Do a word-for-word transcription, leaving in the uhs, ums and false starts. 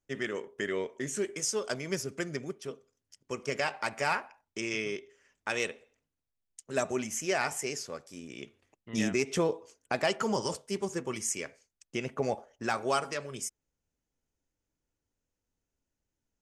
Eh, Pero, pero eso, eso a mí me sorprende mucho, porque acá, acá, eh, a ver, la policía hace eso aquí. Y Ya. de hecho, acá hay como dos tipos de policía. Tienes como la guardia municipal